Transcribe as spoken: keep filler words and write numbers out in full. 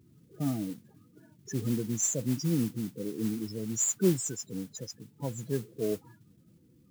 five. two hundred seventeen people in the Israeli school system tested positive for